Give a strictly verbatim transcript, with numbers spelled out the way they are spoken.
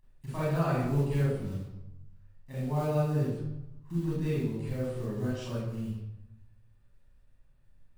If I die, who will care for them? And while I live, who but they will care for a wretch like me?